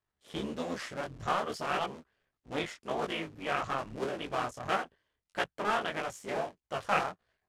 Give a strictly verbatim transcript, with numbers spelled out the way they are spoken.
हिन्दूश्रद्धानुसारं वैष्णोदेव्याः मूलनिवासः कत्रानगरस्य तथा